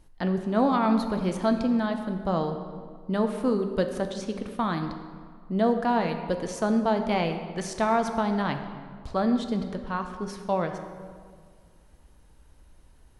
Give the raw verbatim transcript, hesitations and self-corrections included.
and with no arms but his hunting knife and bow, no food but such as he could find, no guide but the sun by day, the stars by night, plunged into the pathless forest.